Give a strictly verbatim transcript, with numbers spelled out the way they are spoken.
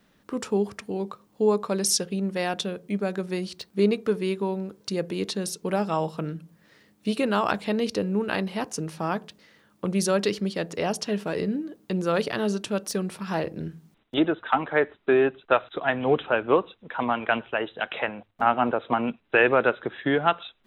Bluthochdruck, hohe Cholesterinwerte, Übergewicht, wenig Bewegung, Diabetes oder Rauchen. Wie genau erkenne ich denn nun einen Herzinfarkt und wie sollte ich mich als Ersthelferin in solch einer Situation verhalten? Jedes Krankheitsbild, das zu einem Notfall wird, kann man ganz leicht erkennen. Daran, dass man selber das Gefühl hat,